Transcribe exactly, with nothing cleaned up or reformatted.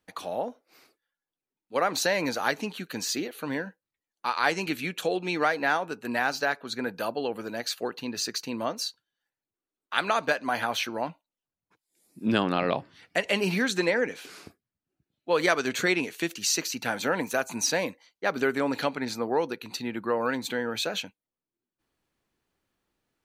I call. What I'm saying is I think you can see it from here. I, I think if you told me right now that the NASDAQ was going to double over the next fourteen to sixteen months, I'm not betting my house you're wrong. No, not at all. And, and here's the narrative. Well, yeah, but they're trading at fifty, sixty times earnings. That's insane. Yeah, but they're the only companies in the world that continue to grow earnings during a recession.